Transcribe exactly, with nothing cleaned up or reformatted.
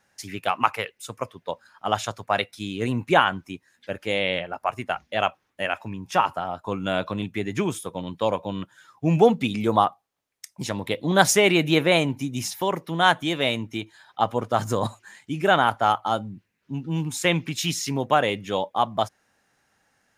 classifica, ma che soprattutto ha lasciato parecchi rimpianti, perché la partita era, era cominciata con, con il piede giusto, con un Toro con un buon piglio, ma diciamo che una serie di eventi, di sfortunati eventi, ha portato i Granata a un, un semplicissimo pareggio abbastanza